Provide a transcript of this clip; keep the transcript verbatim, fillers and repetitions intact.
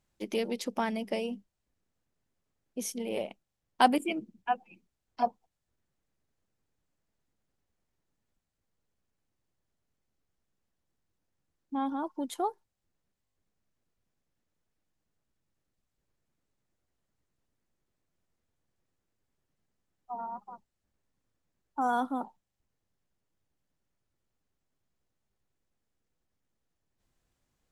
थी अभी छुपाने का ही, इसलिए अभी से अभी अब। हाँ हाँ पूछो। हाँ हाँ हाँ हाँ।